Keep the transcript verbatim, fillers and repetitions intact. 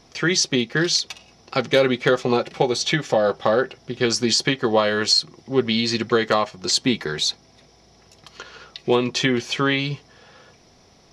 three speakers. I've got to be careful not to pull this too far apart because these speaker wires would be easy to break off of the speakers. One, two, three,